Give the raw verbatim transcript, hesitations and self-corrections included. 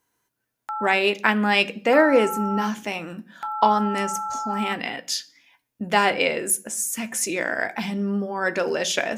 right? And like, there is nothing on this planet that is sexier and more delicious